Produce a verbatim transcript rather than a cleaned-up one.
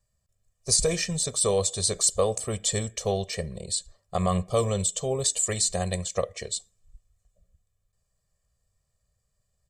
The station's exhaust is expelled through two tall chimneys, among Poland's tallest freestanding structures.